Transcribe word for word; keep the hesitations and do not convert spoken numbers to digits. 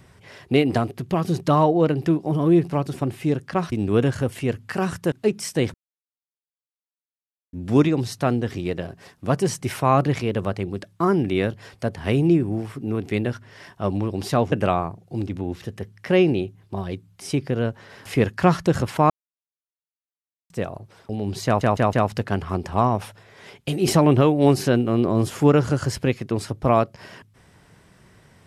Nee, en dan toe praat ons daaroor en toe ons nou praat ons van veerkrag, die nodige veerkragte uitstyg bo die omstandighede. Wat is die vaardighede wat hy moet aanleer, dat hy nie hoef noodwendig uh, moet homself gedra om die behoefte te kry nie, maar hy het sekere veerkragtige vaardighede om homself self, self te kan handhaaf. En u sal onthou ons in, in ons vorige gesprek het ons gepraat